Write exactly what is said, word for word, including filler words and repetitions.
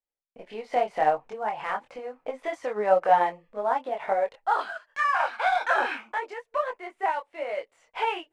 If you say so. Do I have to? Is this a real gun? Will I get hurt? Oh! I just bought this outfit! Hey,